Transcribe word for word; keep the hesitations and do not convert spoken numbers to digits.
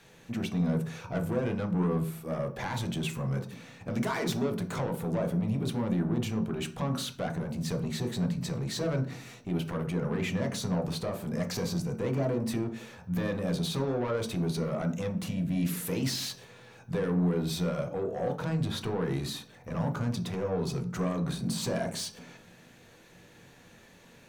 Interesting. I've I've read a number of uh, passages from it, and the guy has lived a colorful life. I mean, he was one of the original British punks back in nineteen seventy-six and nineteen seventy-seven. He was part of Generation X and all the stuff and excesses that they got into. Then, as a solo artist, he was uh, an M T V face. There was uh, oh, all kinds of stories and all kinds of tales of drugs and sex.